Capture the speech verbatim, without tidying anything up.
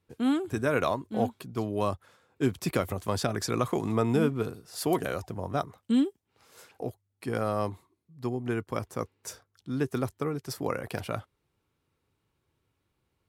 mm. tidigare idag. Mm. Och då utgick jag från att det var en kärleksrelation. Men nu mm. såg jag ju att det var en vän. Mm. Och eh, då blir det på ett sätt lite lättare och lite svårare kanske.